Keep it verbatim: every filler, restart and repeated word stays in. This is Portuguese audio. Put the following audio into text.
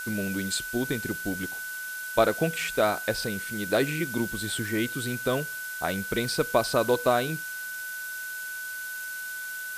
do mundo em disputa entre o público. Para conquistar essa infinidade de grupos e sujeitos, então, a imprensa passa a adotar a